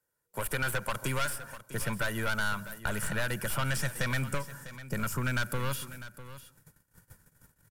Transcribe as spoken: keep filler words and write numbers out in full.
Cuestiones deportivas que siempre ayudan a, a aligerar y que son ese cemento que nos unen a todos